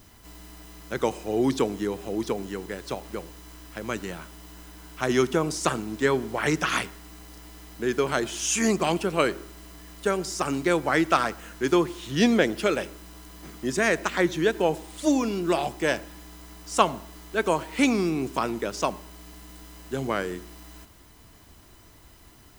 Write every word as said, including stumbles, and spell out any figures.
一個好重要、好重要嘅作用係乜嘢啊？係要將神嘅偉大嚟到係宣講出去，將神嘅偉大嚟到顯明出嚟，而且係帶住一個歡樂嘅心，一個興奮嘅心，因為